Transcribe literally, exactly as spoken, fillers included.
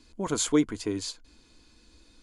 What a sweep it is!